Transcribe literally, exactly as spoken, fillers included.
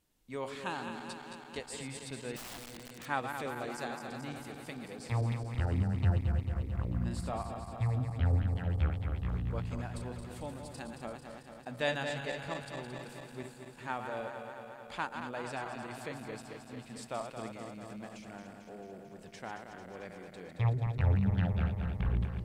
your hand gets used to the how the fill lays out underneath your fingers, and start working that towards the performance tempo. And then as you get comfortable with, with how the pattern lays out under your fingers, you can start putting it in with the metronome or with the track or whatever you're doing.